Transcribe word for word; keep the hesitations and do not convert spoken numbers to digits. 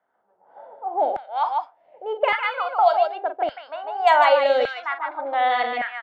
โอ้โหนี่แกให้หนูตัวไม่มีสติไม่มีอะไรเลยนะการทำงานเนี่ย